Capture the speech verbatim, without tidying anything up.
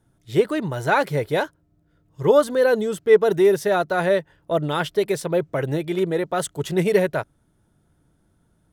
ये कोई मज़ाक है क्या? रोज़ मेरा न्यूज़पेपर देर से आता है और नाश्ते के समय पढ़ने के लिए मेरे पास कुछ नहीं रहता।